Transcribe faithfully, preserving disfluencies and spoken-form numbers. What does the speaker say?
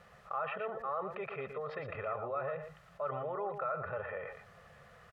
आश्रम आम के खेतों से घिरा हुआ है और मोरों का घर है।